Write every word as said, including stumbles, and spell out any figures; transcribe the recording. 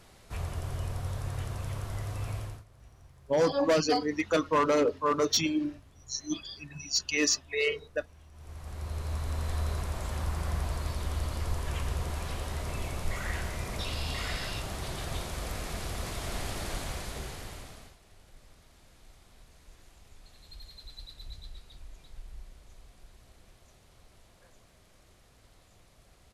North was a musical produ prodigy in his youth, in his case playing the